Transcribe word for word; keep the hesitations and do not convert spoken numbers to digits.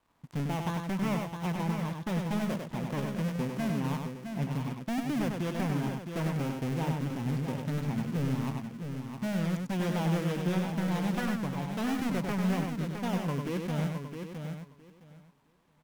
请到达之后，要观察受伤的采购中国疫苗，而且还第一次的接种了中国国药集团所生产的疫苗。今年四月到六月间，中华民政府还三度的动用有效口诀权。